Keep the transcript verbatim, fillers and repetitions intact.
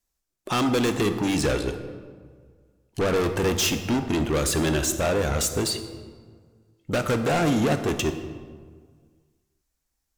Ambele te epuizează. Oare treci și tu printr-o asemenea stare astăzi? Dacă da, iată ce